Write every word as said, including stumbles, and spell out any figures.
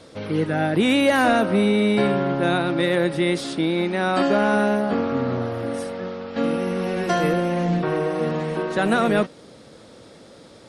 E daria a vida, meu destino é algo a mais. Já não me